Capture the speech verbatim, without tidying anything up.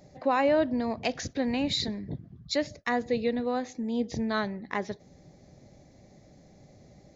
required no explanation, just as the universe needs none as a